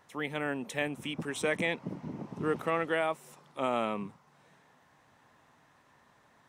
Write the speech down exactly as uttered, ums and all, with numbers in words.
three hundred ten feet per second through a chronograph. Um,